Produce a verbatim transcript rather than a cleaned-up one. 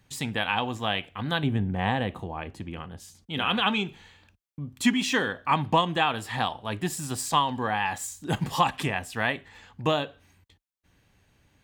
interesting that I was like, I'm not even mad at Kawhi, to be honest. You know, I mean, I mean, to be sure, I'm bummed out as hell. Like, this is a somber ass podcast, right? But